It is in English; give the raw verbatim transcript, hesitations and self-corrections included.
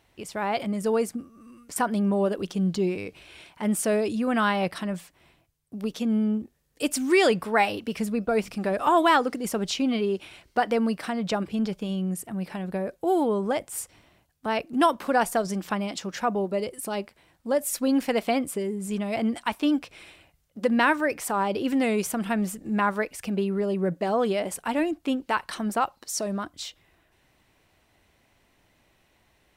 is, right? And there's always something more that we can do. And so you and I are kind of, we can, it's really great because we both can go, oh, wow, look at this opportunity. But then we kind of jump into things and we kind of go, oh, let's like not put ourselves in financial trouble, but it's like, let's swing for the fences, you know. And I think the maverick side, even though sometimes mavericks can be really rebellious, I don't think that comes up so much.